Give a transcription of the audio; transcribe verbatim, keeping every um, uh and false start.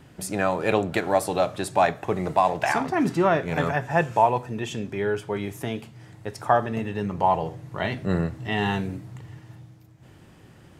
You know, it'll get rustled up just by putting the bottle down. Sometimes, do I? You know? I've, I've had bottle-conditioned beers where you think it's carbonated in the bottle, right? Mm-hmm. And